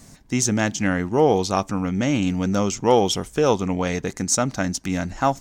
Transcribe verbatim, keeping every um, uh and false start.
These imaginary roles often remain when those roles are filled in a way that can sometimes be unhealthy